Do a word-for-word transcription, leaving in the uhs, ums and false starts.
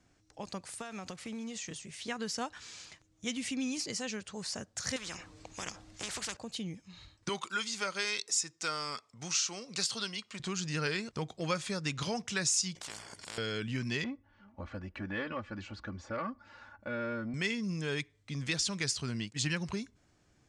En tant que femme, en tant que féministe, je suis fière de ça. Il y a du féminisme et ça, je trouve ça très bien. Voilà. Et il faut que ça continue. Donc, le Vivarais, c'est un bouchon gastronomique plutôt, je dirais. Donc, on va faire des grands classiques euh, lyonnais. On va faire des quenelles, on va faire des choses comme ça. Euh, mais une, une version gastronomique. J'ai bien compris ?